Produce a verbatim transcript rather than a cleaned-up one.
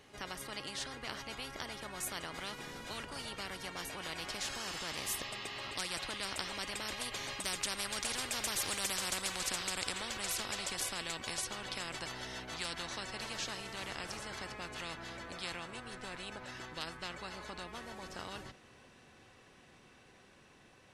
تمثل ایشان به اهل بیت علیهم السلام را الگویی برای مسئولان کشور دانست. آیت الله احمد مروی در جمع مدیران و مسئولان حرم مطهر امام رضا علیه السلام اظهار کرد یاد و خاطره شهیدان عزیز خدمت را گرامی می‌داریم و از درگاه خداوند متعال